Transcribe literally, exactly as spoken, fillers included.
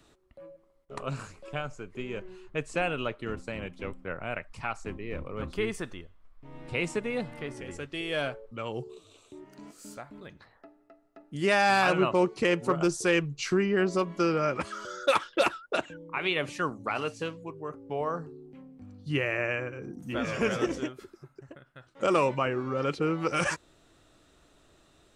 Oh, quesadilla. It sounded like you were saying a joke there. I had a quesadilla. What was it? Quesadilla. Quesadilla? Quesadilla. Quesadilla. No. Sapling. Yeah, we know. both came from Ra the same tree or something. I mean, I'm sure relative would work more. Yeah. yeah. Fellow relative. Hello, my relative.